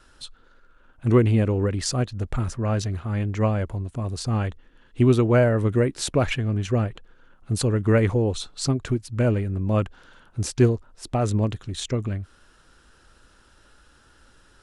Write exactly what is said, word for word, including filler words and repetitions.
and when he had already sighted the path rising high and dry upon the farther side, he was aware of a great splashing on his right, and saw a grey horse sunk to its belly in the mud and still spasmodically struggling.